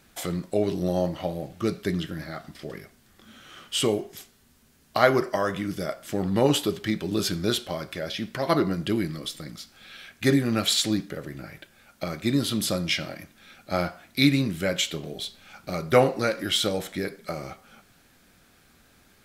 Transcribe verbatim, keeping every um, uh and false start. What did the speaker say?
and over the long haul, good things are going to happen for you. So I would argue that for most of the people listening to this podcast, you've probably been doing those things. Getting enough sleep every night, uh, getting some sunshine, uh, eating vegetables. Uh, don't let yourself get uh,